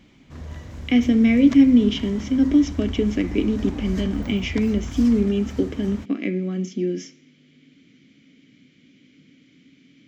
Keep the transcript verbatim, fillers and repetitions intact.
As a maritime nation, Singapore's fortunes are greatly dependent on ensuring the sea remains open for everyone's use.